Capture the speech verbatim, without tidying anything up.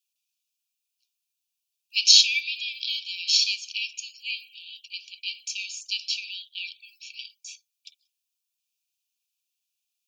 With Sherwood and others, she's actively involved in the interstitial art movement.